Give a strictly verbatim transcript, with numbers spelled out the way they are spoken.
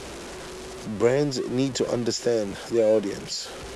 Brands need to understand their audience.